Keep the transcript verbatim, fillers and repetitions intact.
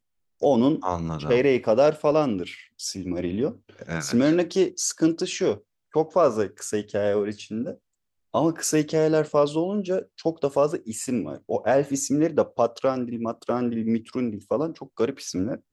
Onun Anladım. çeyreği kadar falandır Silmarillion. Evet. Silmarillion'daki sıkıntı şu. Çok fazla kısa hikaye var içinde. Ama kısa hikayeler fazla olunca çok da fazla isim var. O elf isimleri de Patrandil, Matrandil, Mitrundil falan çok garip isimler.